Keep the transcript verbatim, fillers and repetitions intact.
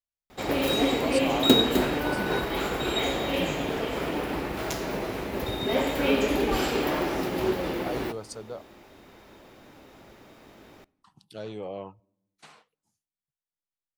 ايوه صدق. ايوه اه.